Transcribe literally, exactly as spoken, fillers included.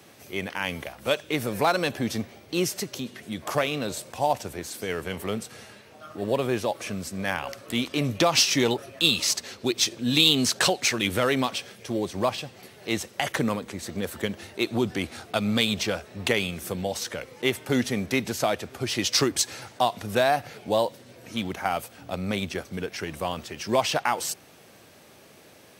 in anger. But if Vladimir Putin is to keep Ukraine as part of his sphere of influence, well, what are his options now? The industrial East, which leans culturally very much towards Russia, is economically significant. It would be a major gain for Moscow. If Putin did decide to push his troops up there, well, he would have a major military advantage. Russia outside